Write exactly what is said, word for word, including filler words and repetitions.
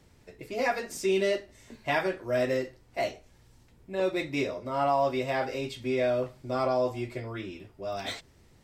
If you haven't seen it, haven't read it, hey, no big deal. Not all of you have H B O. Not all of you can read. Well, actually,